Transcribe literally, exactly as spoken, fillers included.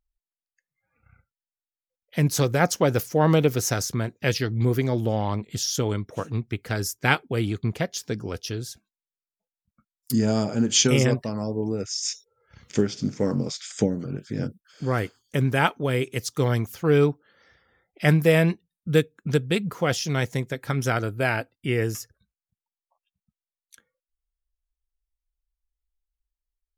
And so that's why the formative assessment as you're moving along is so important, because that way you can catch the glitches. Yeah, and it shows and, up on all the lists, first and foremost, formative, yeah. Right, and that way it's going through. And then the the big question I think that comes out of that is,